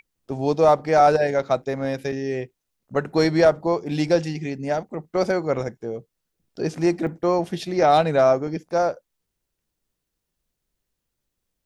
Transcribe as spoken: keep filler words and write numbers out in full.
तो वो तो आपके आ जाएगा खाते में से ये। बट कोई भी आपको इलीगल चीज खरीदनी है आप क्रिप्टो से वो कर सकते हो। तो इसलिए क्रिप्टो ऑफिशियली आ नहीं रहा क्योंकि इसका